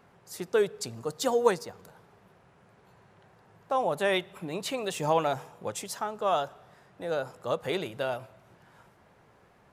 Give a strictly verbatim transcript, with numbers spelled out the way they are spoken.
是对整个教会讲的。当我在年轻的时候呢，我去参加那个葛培理的